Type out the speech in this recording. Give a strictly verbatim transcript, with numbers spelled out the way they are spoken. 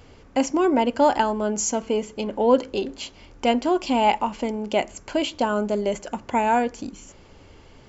As more medical ailments surface in old age, dental care often gets pushed down the list of priorities.